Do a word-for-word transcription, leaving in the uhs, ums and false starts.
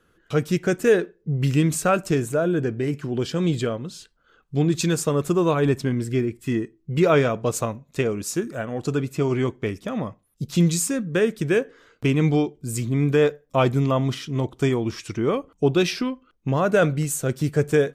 hakikate bilimsel tezlerle de belki ulaşamayacağımız, bunun içine sanatı da dahil etmemiz gerektiği bir ayağa basan teorisi. Yani ortada bir teori yok belki ama. İkincisi belki de benim bu zihnimde aydınlanmış noktayı oluşturuyor. O da şu: madem biz hakikate